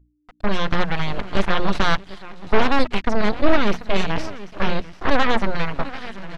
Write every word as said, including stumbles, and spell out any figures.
tulee tähän väliin lisää musaa. Mulla oli ehkä semmoinen yleisfiilis, oli, oli vähän semmoinen, kun